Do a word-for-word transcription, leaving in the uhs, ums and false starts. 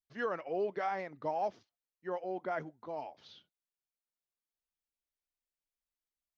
If you're an old guy in golf, you're an old guy who golfs.